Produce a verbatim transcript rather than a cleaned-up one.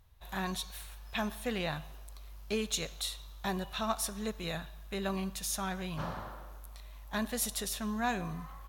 and Pamphylia, Egypt, and the parts of Libya belonging to Cyrene, and visitors from Rome